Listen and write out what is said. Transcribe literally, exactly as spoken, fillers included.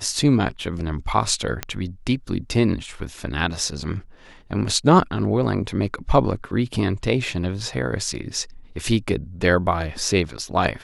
is too much of an impostor to be deeply tinged with fanaticism, and was not unwilling to make a public recantation of his heresies, if he could thereby save his life.